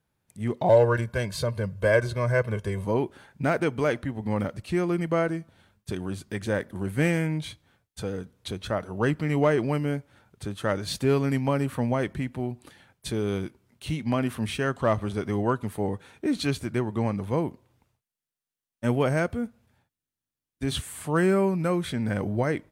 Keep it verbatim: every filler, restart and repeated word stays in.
you already think something bad is going to happen if they vote. Not that black people are going out to kill anybody, to re- exact revenge, to to try to rape any white women, to try to steal any money from white people, to keep money from sharecroppers that they were working for. It's just that they were going to vote. And what happened? This frail notion that white